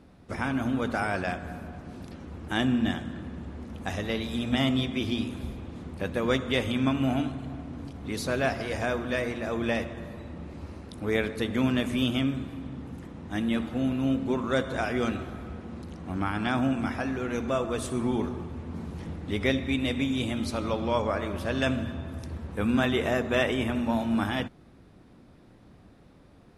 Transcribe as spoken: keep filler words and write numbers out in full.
سبحانه وتعالى أن أهل الإيمان به تتوجه هممهم لصلاح هؤلاء الأولاد، ويرتجون فيهم أن يكونوا قرة أعين، ومعناه محل رضا وسرور لقلب نبيهم صلى الله عليه وسلم، ثم لآبائهم وأمهاتهم.